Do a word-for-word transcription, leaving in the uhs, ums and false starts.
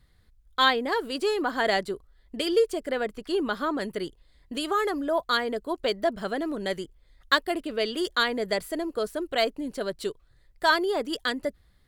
ఆయన విజయ మహారాజు, ఢిల్లీ చక్రవర్తికి మహామంత్రి, దివాణంలో ఆయనకు పెద్ద భవనం ఉన్నది, అక్కడికి వెళ్లి ఆయన దర్శనం కోసం ప్రయత్నించవచ్చు, కాని అది అంత